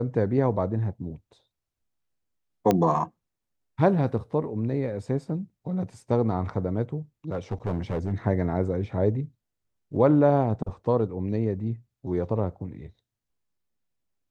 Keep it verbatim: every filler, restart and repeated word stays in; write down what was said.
تستمتع بيها وبعدين هتموت. اوبا. هل هتختار أمنية أساسا ولا تستغنى عن خدماته؟ لا شكرا، مش عايزين حاجة، أنا عايز أعيش عادي. ولا هتختار الأمنية دي ويا ترى هتكون إيه؟